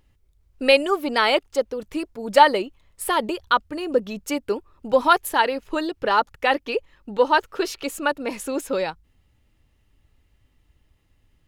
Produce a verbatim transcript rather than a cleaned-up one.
ਮੈਨੂੰ ਵਿਨਾਇਕ ਚਤੁਰਥੀ ਪੂਜਾ ਲਈ ਸਾਡੇ ਆਪਣੇ ਬਗੀਚੇ ਤੋਂ ਬਹੁਤ ਸਾਰੇ ਫੁੱਲ ਪ੍ਰਾਪਤ ਕਰਕੇ ਬਹੁਤ ਖੁਸ਼ਕਿਸਮਤ ਮਹਿਸੂਸ ਹੋਇਆ।